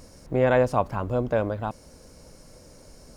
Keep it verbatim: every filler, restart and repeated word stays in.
มีอะไรจะสอบถามเพิ่มเติมไหมครับ